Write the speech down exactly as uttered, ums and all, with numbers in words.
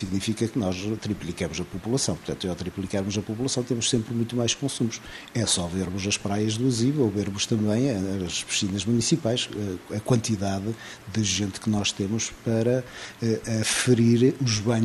significa que nós triplicamos a população. Portanto, ao triplicarmos a população, temos sempre muito mais consumos. É só vermos as praias do Ziva ou vermos também as piscinas municipais, a quantidade de gente que nós temos para aferir os banhos